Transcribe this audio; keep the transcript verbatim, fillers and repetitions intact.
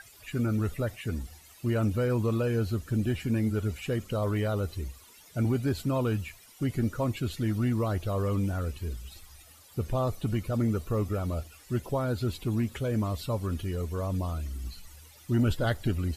and reflection, we unveil the layers of conditioning that have shaped our reality, and with this knowledge, we can consciously rewrite our own narratives. The path to becoming the programmer requires us to reclaim our sovereignty over our minds. We must actively